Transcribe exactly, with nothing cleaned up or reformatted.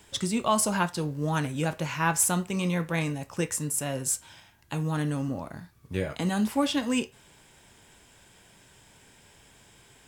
Because you also have to want it. You have to have something in your brain that clicks and says, I want to know more. Yeah. And unfortunately,